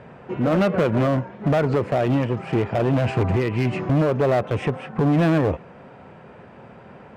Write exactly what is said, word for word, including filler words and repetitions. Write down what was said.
No na pewno bardzo fajnie, że przyjechali nas odwiedzić. Młode lata się przypominają.